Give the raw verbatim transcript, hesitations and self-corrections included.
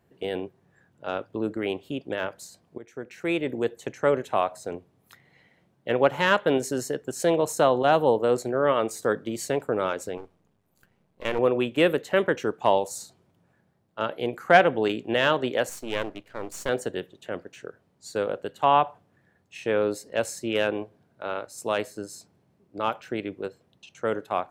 in uh, blue-green heat maps, which were treated with tetrodotoxin. And what happens is at the single cell level, those neurons start desynchronizing. And when we give a temperature pulse, uh, incredibly, now the S C N becomes sensitive to temperature. So at the top shows S C N uh, slices not treated with tetrodotoxin.